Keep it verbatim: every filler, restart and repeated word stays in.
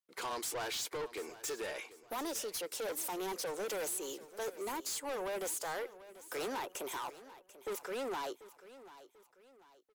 com slash spoken today. Want to teach your kids financial literacy, but not sure where to start? Greenlight can help. With Greenlight,